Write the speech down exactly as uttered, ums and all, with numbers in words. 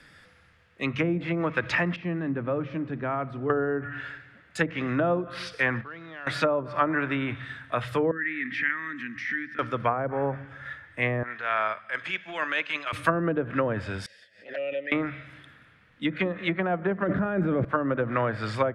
engaging with attention and devotion to God's word, taking notes and bringing ourselves under the authority and challenge and truth of the Bible. And uh, and people were making affirmative noises. You know what I mean? You can you can have different kinds of affirmative noises, like